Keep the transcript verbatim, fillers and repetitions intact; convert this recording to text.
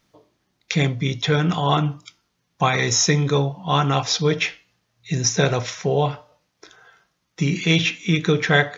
can be turned on by a single on-off switch instead of four. The H EcoTrack